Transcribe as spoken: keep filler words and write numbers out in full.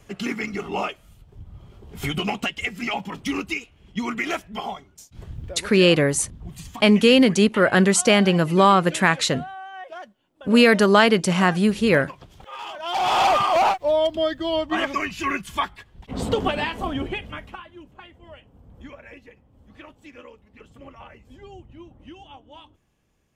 like living your life. If you do not take every opportunity, you will be left behind. Creators, and gain a deeper understanding of law of attraction. We are delighted to have you here. Oh my god, man. I have no insurance, fuck! Stupid asshole, you hit my car, you pay for it! You are Asian. You cannot see the road with your small eyes. You, you, you are walking.